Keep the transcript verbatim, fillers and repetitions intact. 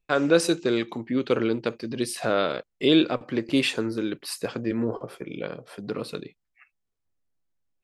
هندسة الكمبيوتر اللي انت بتدرسها، ايه الابليكيشنز اللي بتستخدموها في ال- في الدراسة دي؟